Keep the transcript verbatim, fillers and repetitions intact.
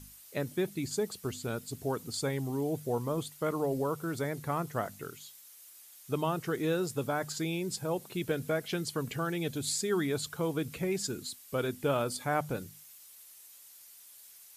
and fifty-six percent support the same rule for most federal workers and contractors. The mantra is the vaccines help keep infections from turning into serious COVID cases, but it does happen.